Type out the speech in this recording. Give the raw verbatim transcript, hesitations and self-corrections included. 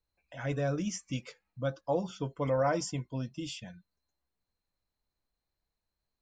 idealistic but also polarizing politician.